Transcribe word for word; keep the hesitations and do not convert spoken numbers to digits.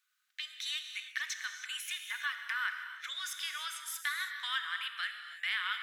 पिंकी एक दिग्गज कंपनी से लगातार रोज के रोज स्पैम कॉल आने पर मैं आ